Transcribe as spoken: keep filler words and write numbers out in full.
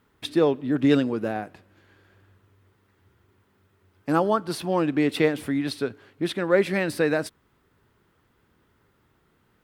Still, you're dealing with that. And I want this morning to be a chance for you just to, you're just going to raise your hand and say, that's